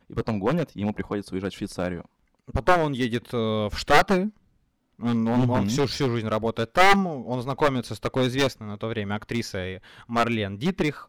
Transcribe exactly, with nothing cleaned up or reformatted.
и потом гонят, и ему приходится уезжать в Швейцарию. Потом он едет э, в Штаты, он, он, mm-hmm. он всю, всю жизнь работает там, он знакомится с такой известной на то время актрисой Марлен Дитрих,